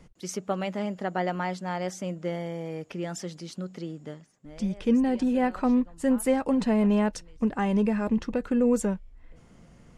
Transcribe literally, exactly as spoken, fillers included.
Principalmente a gente trabalha mais na área assim de crianças desnutridas. Die Kinder, die herkommen, sind sehr unterernährt und einige haben Tuberkulose.